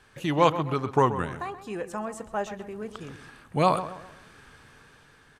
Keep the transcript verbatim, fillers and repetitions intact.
Becky, welcome to the program. Thank you. It's always a pleasure to be with you. Well,